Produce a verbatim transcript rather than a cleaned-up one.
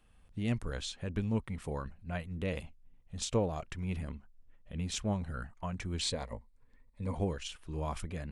The Empress had been looking for him night and day, and stole out to meet him, and he swung her onto his saddle, and the horse flew off again.